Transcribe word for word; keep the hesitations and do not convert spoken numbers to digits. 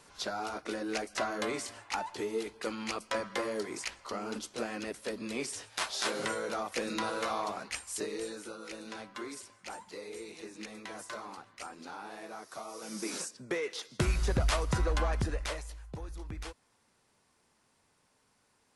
Chocolate like Tyrese, I pick them up at Berry's. Crunch Planet Fitness, shirt off in the lawn. Sizzling like grease, by day his name Gaston. By night I call him Beast. Bitch, B to the O to the Y to the S. Boys will be